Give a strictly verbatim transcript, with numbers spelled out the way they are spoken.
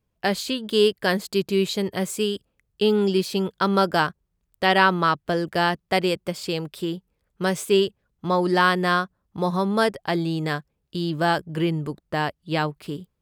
ꯑꯁꯤꯒꯤ ꯀꯟꯁꯇꯤꯇ꯭ꯌꯨꯁꯟ ꯑꯁꯤ ꯏꯪ ꯂꯤꯁꯤꯡ ꯑꯃꯒ ꯇꯔꯥꯃꯥꯄꯜꯒ ꯇꯔꯦꯠꯇ ꯁꯦꯝꯈꯤ, ꯃꯁꯤ ꯃꯧꯂꯥꯅꯥ ꯃꯣꯍꯝꯃꯗ ꯑꯂꯤꯅ ꯏꯕ ꯒ꯭ꯔꯤꯟ ꯕꯨꯛꯇ ꯌꯥꯎꯈꯤ꯫